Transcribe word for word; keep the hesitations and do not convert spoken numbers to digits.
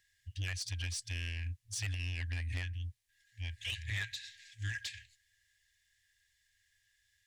a place to just uh, see how they're being handled. But, eight bit route.